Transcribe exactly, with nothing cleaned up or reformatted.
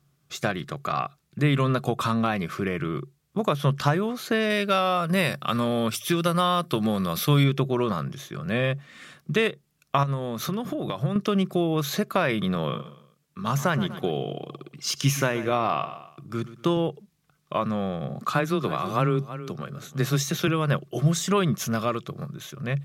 したりとかでいろんなこう考えに触れる。僕はその多様性がねあの必要だなと思うのはそういうところなんですよね。であのその方が本当にこう世界のまさにこう色彩がぐっとあの解像度が上がると思います。でそしてそれはね面白いにつながると思うんですよね。